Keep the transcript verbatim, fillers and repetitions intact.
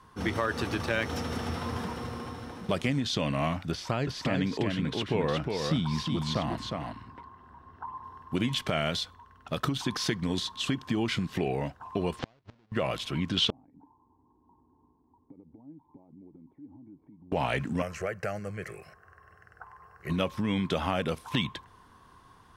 It'd be hard to detect. Like any sonar, the side-scanning Ocean Explorer sees with sound. With each pass, acoustic signals sweep the ocean floor over five hundred yards to either side. But a blind spot more than three hundred feet wide runs right down the middle. Enough room to hide a fleet